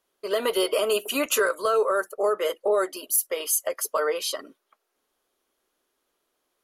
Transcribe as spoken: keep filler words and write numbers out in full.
He limited any future of low Earth orbit or deep space exploration.